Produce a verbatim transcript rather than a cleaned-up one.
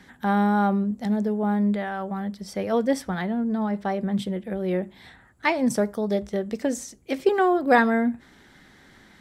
Um, another one that I wanted to say, oh, this one, I don't know if I mentioned it earlier. I encircled it uh, because if you know grammar,